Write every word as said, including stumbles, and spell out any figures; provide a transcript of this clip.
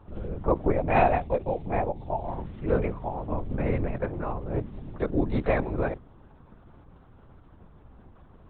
ก็คุยกับแม่แหละเปิดอกแม่บอกขอเรื่องนี้ขอก็ไม่ไม่ให้เป็นน้องเลยจะกูดีใจมึงด้วย